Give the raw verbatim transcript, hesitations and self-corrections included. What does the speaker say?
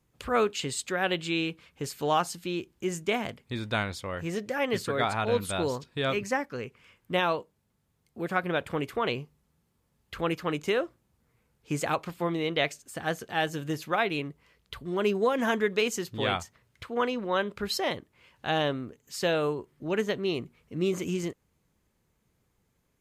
approach, his strategy, his philosophy is dead. He's a dinosaur. He's a dinosaur. He forgot it's how old to invest. School. Yep. Exactly. Now, we're talking about twenty twenty. twenty twenty-two, he's outperforming the index as, as of this writing, twenty-one hundred basis points, yeah. twenty-one percent. Um, so what does that mean? It means that he's an